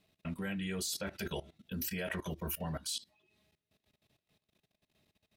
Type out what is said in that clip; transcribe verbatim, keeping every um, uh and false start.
grandiose spectacle in theatrical performance.